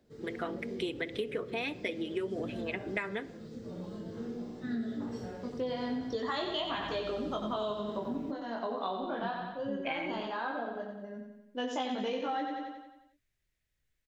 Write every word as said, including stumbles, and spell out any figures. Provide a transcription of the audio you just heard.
Mình còn kịp mình kiếm chỗ khác, tại vì vô mùa hè nó cũng đông lắm. Ừ. Ok, chị thấy kế hoạch chị cũng hòm hòm, cũng ổn ổn rồi đó. Cứ cái ngày đó rồi mình lên xe mình đi thôi.